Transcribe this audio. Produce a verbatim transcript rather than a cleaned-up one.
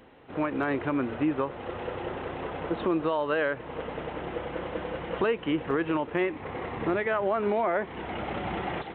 point nine Cummins diesel. This one's all there. Flaky, original paint. Then I got one more.